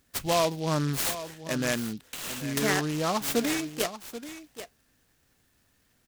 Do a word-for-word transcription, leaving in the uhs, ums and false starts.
Wild Ones, Wild Ones, and then Curiosity? Yep. Yep.